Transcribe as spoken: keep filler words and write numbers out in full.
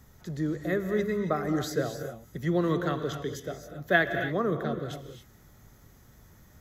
to do everything by yourself if you want to accomplish big stuff. In fact, if you want to accomplish